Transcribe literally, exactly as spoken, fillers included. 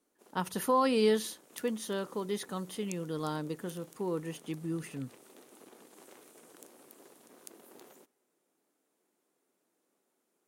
After four years, Twin Circle discontinued the line because of poor distribution.